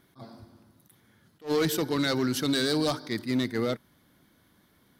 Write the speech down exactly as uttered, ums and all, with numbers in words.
Todo eso con una evolución de deudas que tiene que ver